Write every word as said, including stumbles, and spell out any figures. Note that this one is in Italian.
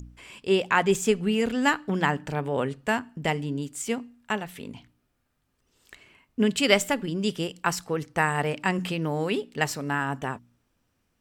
e ad eseguirla un'altra volta dall'inizio alla fine. Non ci resta quindi che ascoltare anche noi la sonata